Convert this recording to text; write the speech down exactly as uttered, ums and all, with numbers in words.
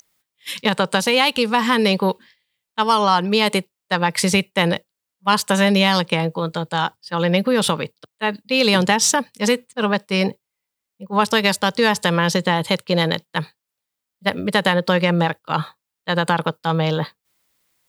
Ja tota, se jäikin vähän niin kuin tavallaan mietittäväksi sitten vasta sen jälkeen, kun tota, se oli niin kuin jo sovittu. Tämä diili on tässä ja sitten ruvettiin niin kuin vasta oikeastaan työstämään sitä, että hetkinen, että mitä, mitä tämä nyt oikein merkkaa, tätä tarkoittaa meille.